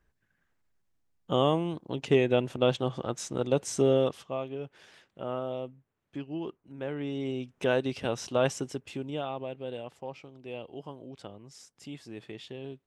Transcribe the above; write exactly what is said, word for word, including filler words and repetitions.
Ähm, okay, dann vielleicht noch als eine letzte Frage. Äh, Beru Mary Geidikas leistete Pionierarbeit bei der Erforschung der Orang-Utans, Tiefseefische,